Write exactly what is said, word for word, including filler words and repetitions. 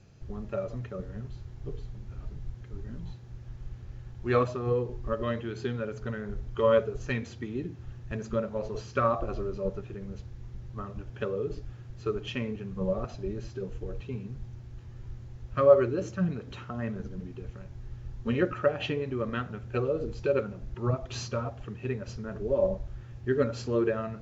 one thousand kilograms. Oops, one thousand kilograms. We also are going to assume that it's going to go at the same speed, and it's going to also stop as a result of hitting this mountain of pillows. So the change in velocity is still fourteen. However, this time the time is going to be different. When you're crashing into a mountain of pillows, instead of an abrupt stop from hitting a cement wall, you're going to slow down